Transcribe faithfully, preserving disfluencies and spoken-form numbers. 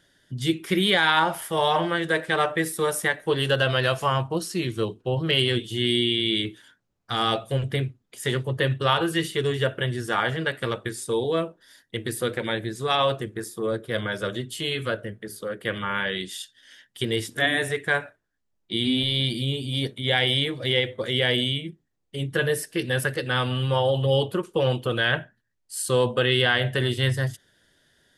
de criar formas daquela pessoa ser acolhida da melhor forma possível, por meio de ah, contem- que sejam contemplados os estilos de aprendizagem daquela pessoa. Tem pessoa que é mais visual, tem pessoa que é mais auditiva, tem pessoa que é mais kinestésica. E, e, e, e aí, e aí, e aí entra nesse, que- nessa, que- na, no, no outro ponto, né? Sobre a inteligência